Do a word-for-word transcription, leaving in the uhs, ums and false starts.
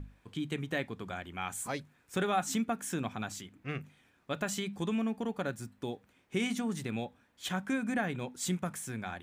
聞いてみたいことがあります、はい、それは心拍数の話、うん、私子供の頃からずっと平常時でもひゃくぐらいの心拍数があり